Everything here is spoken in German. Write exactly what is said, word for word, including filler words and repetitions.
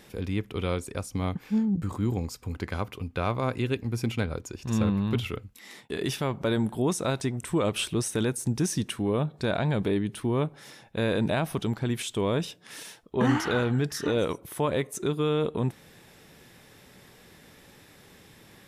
erlebt oder das erste Mal mhm. Berührungspunkte gehabt. Und da war Erik ein bisschen schneller als ich. Deshalb, mhm. bitteschön. Ja, ich war bei dem großartigen Tourabschluss der letzten Dizzy-Tour, der Anger-Baby-Tour, äh, in Erfurt im Kalif Storch. Und ah, äh, mit äh, Voracts Irre und